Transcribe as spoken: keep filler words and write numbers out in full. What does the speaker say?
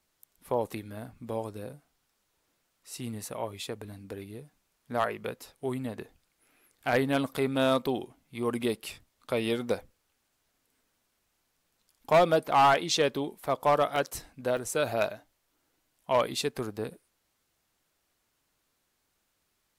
Fatima bag'da sinisi Oysha bilan birga la'ibat o'ynadi. Aynal qimatu, yo'rgak qayerda? Qamat Aishatu faqara'at darsaha. Oysha turdi.